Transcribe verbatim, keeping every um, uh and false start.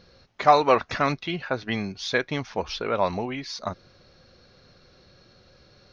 Calvert County has been setting for several movies and